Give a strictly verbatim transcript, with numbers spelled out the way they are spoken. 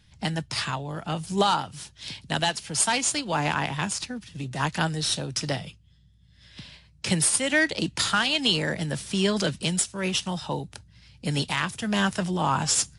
and the power of love. Now, that's precisely why I asked her to be back on this show today. Considered a pioneer in the field of inspirational hope in the aftermath of loss,